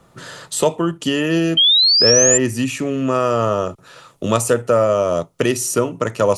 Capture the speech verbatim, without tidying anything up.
Só porque é, existe uma, uma certa pressão para que ela